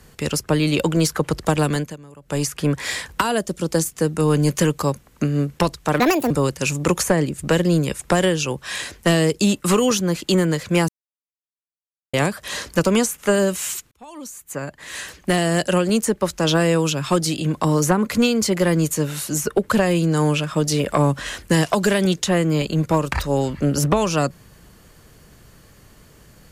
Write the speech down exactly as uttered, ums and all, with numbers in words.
Rozpalili ognisko pod Parlamentem Europejskim, ale te protesty były nie tylko pod Parlamentem, były też w Brukseli, w Berlinie, w Paryżu i w różnych innych miastach. Natomiast w Polsce rolnicy powtarzają, że chodzi im o zamknięcie granicy z Ukrainą, że chodzi o ograniczenie importu zboża,